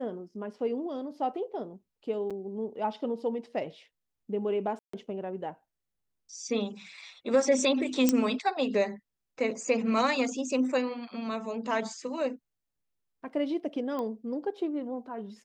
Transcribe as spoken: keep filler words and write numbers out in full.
anos, mas foi um ano só tentando, que eu, não, eu acho que eu não sou muito fértil. Demorei bastante para engravidar. Sim. E você sempre quis muito, amiga? Ter- ser mãe, assim, sempre foi um- uma vontade sua? Acredita que não? Nunca tive vontade de